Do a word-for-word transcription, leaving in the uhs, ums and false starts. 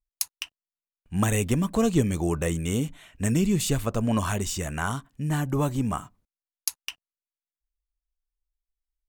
Marenge makũragio mĩgũnda-inĩ na nĩ irio cia bata mũno harĩ ciana na andũ agima.